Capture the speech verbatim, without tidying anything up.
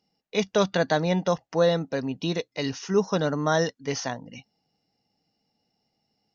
Estos tratamientos pueden permitir el flujo normal de sangre.